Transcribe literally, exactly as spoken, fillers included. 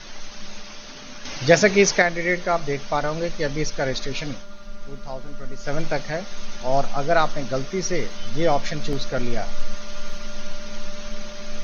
जैसा कि इस कैंडिडेट का आप देख पा रहे होंगे कि अभी इसका रजिस्ट्रेशन दो हज़ार सत्ताईस तक है, और अगर आपने गलती से ये ऑप्शन चूज़ कर लिया